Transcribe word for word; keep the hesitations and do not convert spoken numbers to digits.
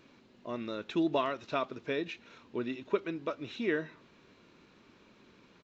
on the toolbar at the top of the page, or the equipment button here